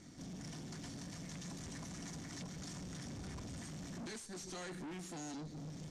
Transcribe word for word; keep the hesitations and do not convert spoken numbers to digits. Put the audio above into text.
This historic reform